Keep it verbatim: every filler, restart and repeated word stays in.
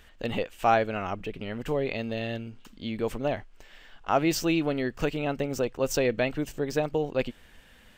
then hit five in an object in your inventory, and then you go from there. Obviously, when you're clicking on things like, let's say a bank booth, for example, like